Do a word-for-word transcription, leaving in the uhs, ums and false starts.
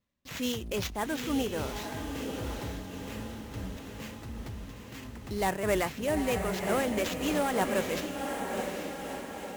Sí, Estados Unidos. La revelación le costó el despido a la profesora.